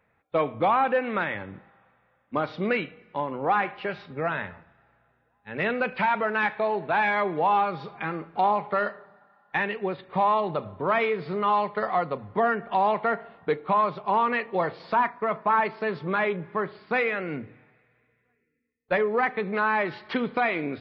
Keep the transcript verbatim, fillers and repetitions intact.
So God and man must meet on righteous ground. And in the tabernacle there was an altar, and it was called the brazen altar or the burnt altar, because on it were sacrifices made for sin. They recognized two things.